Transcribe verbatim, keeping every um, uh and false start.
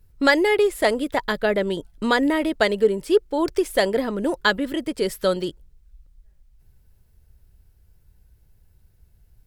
మన్నాడే సంగీత academy Manna Dey పని గురించి పూర్తి సంగ్రహమును అభివృద్ధి చేస్తోంది.